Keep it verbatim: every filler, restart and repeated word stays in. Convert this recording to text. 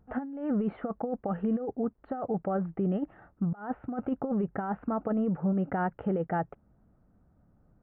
समर्थनले विश्वको पहिलो उच्च उपज दिने बासमतीको विकासमा पनि भूमिका खेलेका थिए।